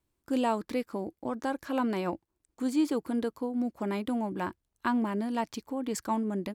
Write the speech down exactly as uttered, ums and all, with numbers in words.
गोलाव ट्रेखौ अर्डार खालामनायाव गुजि जौखोन्दोखौ मुंख'नाय दङब्ला आं मानो लाथिख' डिसकाउन्ट मोनदों?